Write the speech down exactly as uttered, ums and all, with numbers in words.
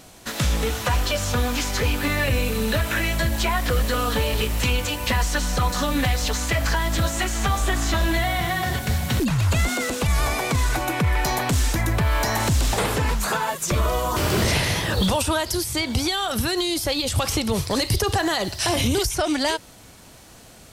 Les paquets sont distribués, le prix de cadeaux dorés. Les dédicaces s'entremêlent sur cette radio, c'est sensationnel. Cette radio. Bonjour à tous et bienvenue. Ça y est, je crois que c'est bon. On est plutôt pas mal. Nous sommes là.